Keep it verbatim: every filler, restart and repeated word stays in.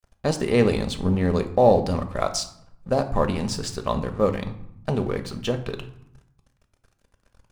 As the aliens were nearly all Democrats, that party insisted on their voting, and the Whigs objected.